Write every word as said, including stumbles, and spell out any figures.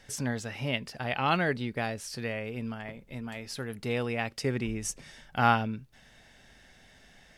listeners a hint. I honored you guys today in my in my sort of daily activities. Um,